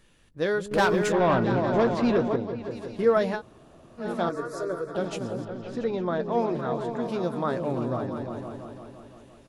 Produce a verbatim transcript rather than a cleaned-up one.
There's Captain Trelawney. What's he to think? Here I have found a son of a Dutchman sitting in my own house, drinking of my own wine.